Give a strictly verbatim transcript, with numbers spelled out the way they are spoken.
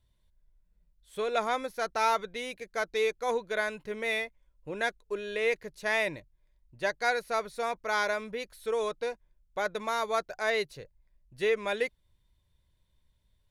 सोलहम शताब्दीक कतेकहु ग्रन्थमे हुनक उल्लेख छनि, जकर सबसँ प्रारम्भिक स्रोत पद्मावत अछि, जे मलिक काफूरक रचना अछि।